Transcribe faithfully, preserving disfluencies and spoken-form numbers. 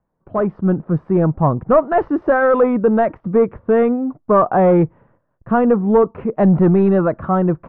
placement for C M Punk. Not necessarily the next big thing, but a kind of look and demeanor that kind of